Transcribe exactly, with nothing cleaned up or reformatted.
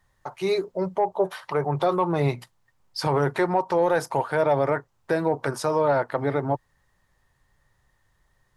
Aquí un poco preguntándome sobre qué moto ahora escoger. La verdad, tengo pensado a cambiar de moto.